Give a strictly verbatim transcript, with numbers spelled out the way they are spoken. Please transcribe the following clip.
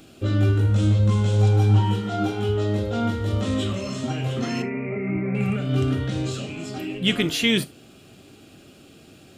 You can choose